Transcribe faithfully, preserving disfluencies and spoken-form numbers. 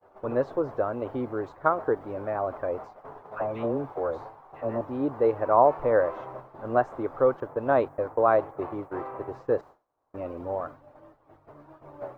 When this was done, the Hebrews conquered the Amalekites by main force, and indeed they had all perished, unless the approach of the night had obliged the Hebrews to desist any more.